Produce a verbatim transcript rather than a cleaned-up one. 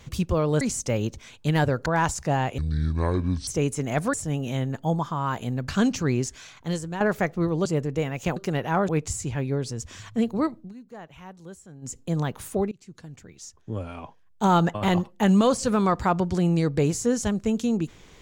People are listening in every state, in other Nebraska, in the United States, in everything, in Omaha, in the countries. And as a matter of fact, we were looking the other day, and I can't look at ours. Wait to see how yours is. I think we're we've got had listens in like forty-two countries. Wow. Um, wow. And and most of them are probably near bases, I'm thinking.